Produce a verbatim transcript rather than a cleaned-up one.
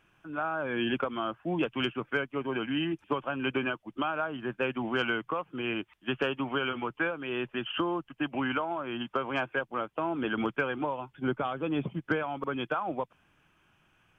Là, euh, il est comme un fou. Il y a tous les chauffeurs qui sont autour de lui. Ils sont en train de le donner un coup de main. Là, ils essayent d'ouvrir le coffre, mais ils essayent d'ouvrir le moteur, mais c'est chaud, tout est brûlant et ils peuvent rien faire pour l'instant. Mais le moteur est mort. Hein. Le Caragène est super en bon état. On voit